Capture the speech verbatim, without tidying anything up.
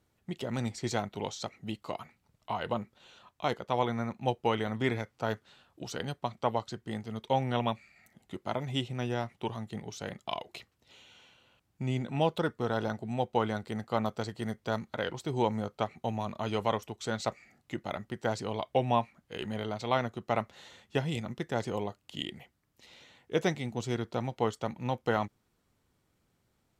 Mikä meni sisääntulossa vikaan? Aivan. Aika tavallinen mopoilijan virhe tai usein jopa tavaksi piintynyt ongelma. Kypärän hihna jää turhankin usein auki. Niin moottoripyöräilijän kuin mopoilijankin kannattaisi kiinnittää reilusti huomiota omaan ajovarustukseensa. Kypärän pitäisi olla oma, ei mielellään se lainakypärä, ja hihnan pitäisi olla kiinni. Etenkin kun siirrytään mopoista nopeaan